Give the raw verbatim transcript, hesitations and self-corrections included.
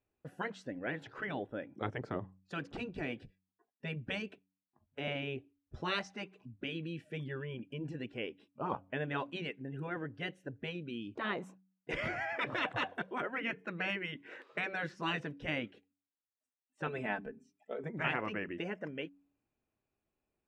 a French thing, right? It's a Creole thing. I think so. So it's king cake. They bake a plastic baby figurine into the cake. Oh. And then they all eat it. And then whoever gets the baby... dies. Whoever gets the baby and their slice of cake, something happens. I think they I have think a baby. They have to make...